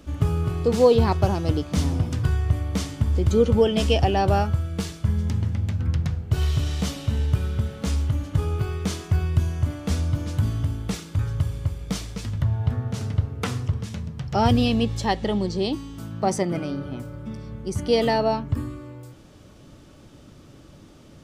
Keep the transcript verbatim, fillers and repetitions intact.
तो वो यहाँ पर हमें लिखना है। तो झूठ बोलने के अलावा अनियमित छात्र मुझे पसंद नहीं है। इसके अलावा